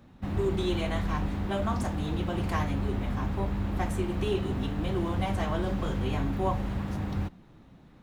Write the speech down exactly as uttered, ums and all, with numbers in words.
ดูดีเลยนะคะแล้วนอกจากนี้มีบริการอย่างอื่นไหมคะพวก facility อื่นอีกไม่รู้แน่ใจว่าเริ่มเปิดหรือยังพวก